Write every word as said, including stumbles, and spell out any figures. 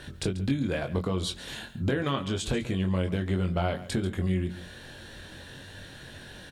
to do that, because they're not just taking your money, they're giving back to the community.